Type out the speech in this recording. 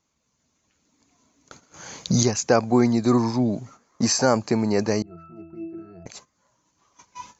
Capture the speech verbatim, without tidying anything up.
я с тобой не дружу и сам ты мне даешь мне поиграть